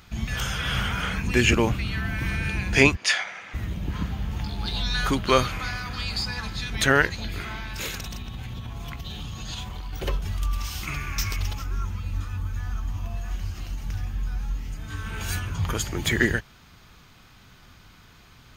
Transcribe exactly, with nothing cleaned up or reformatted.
digital paint, cupola, turret. Custom interior.